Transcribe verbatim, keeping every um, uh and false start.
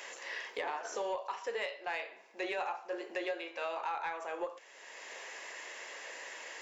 Yeah, so after that, like the year after the year later, I, I was like work.